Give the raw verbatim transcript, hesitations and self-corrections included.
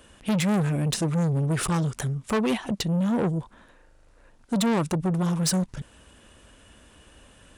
He drew her into the room, and we followed them, for we had to know. The door of the boudoir was open.